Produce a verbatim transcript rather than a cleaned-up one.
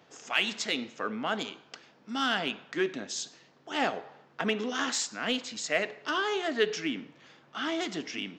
fighting for money. My goodness. Well, I mean, last night, he said, I had a dream. I had a dream